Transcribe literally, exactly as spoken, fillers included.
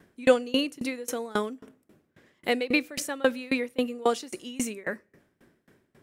You don't need to do this alone. And maybe for some of you, you're thinking, well, it's just easier.